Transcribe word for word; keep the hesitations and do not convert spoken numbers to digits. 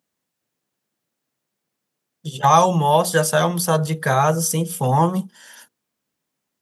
Já almoço, já saio almoçado de casa, sem fome.